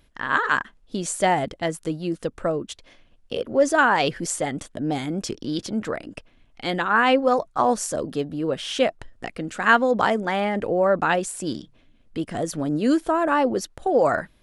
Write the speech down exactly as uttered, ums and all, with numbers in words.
"Ah," he said as the youth approached, "it was I who sent the men to eat and drink, and I will also give you a ship that can travel by land or by sea, because when you thought I was poor,